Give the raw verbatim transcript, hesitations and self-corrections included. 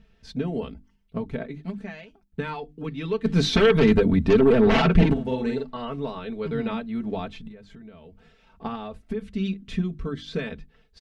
This new one, okay? Okay. Now, when you look at the survey that we did, we had a lot of people voting online, whether mm-hmm. or not you'd watch it, yes or no. Uh, fifty-two percent